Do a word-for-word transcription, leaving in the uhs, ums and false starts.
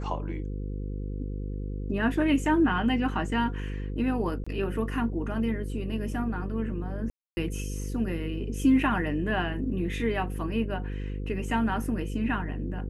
考虑。你要说这香囊，那就好像，因为我有时候看古装电视剧，那个香囊都是什么给送给心上人的，女士要缝一个这个香囊送给心上人的。